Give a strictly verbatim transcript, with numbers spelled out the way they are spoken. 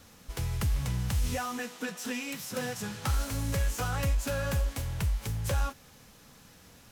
Ja, mit Betriebsräten an der Seite.